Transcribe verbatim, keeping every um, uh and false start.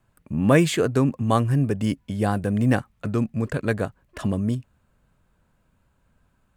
ꯃꯩꯁꯨ ꯑꯗꯨꯝ ꯃꯥꯡꯍꯟꯕꯗꯤ ꯌꯥꯗꯝꯅꯤꯅ ꯑꯗꯨꯝ ꯃꯨꯊꯠꯂꯒ ꯊꯃꯝꯃꯤ꯫